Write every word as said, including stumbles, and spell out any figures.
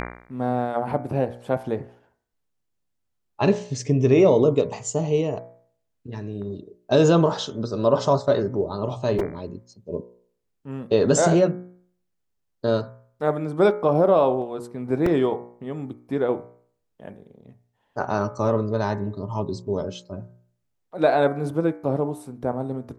ما ما حبيتهاش، مش عارف ليه. عارف في اسكندريه والله بجد بحسها هي، يعني انا زي ما اروحش، بس ما اروحش اقعد فيها اسبوع، انا اروح فيها يوم عادي بس خلاص. امم إيه، بس هي. آه. انا بالنسبه لي القاهره او اسكندريه يوم يوم بكتير قوي يعني. لا، انا القاهره بالنسبه لي عادي، ممكن اروح اقعد اسبوع قشطه يعني. لا انا بالنسبه لي القاهره، بص انت يا معلم، انت